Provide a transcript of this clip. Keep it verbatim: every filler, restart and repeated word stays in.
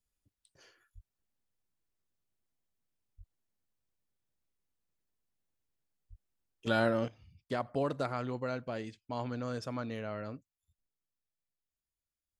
Claro, que aportas algo para el país, más o menos de esa manera, ¿verdad?